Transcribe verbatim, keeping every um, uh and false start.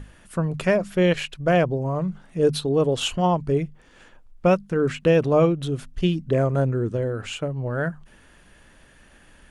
From Catfish to Babylon, it's a little swampy, but there's dead loads of peat down under there somewhere.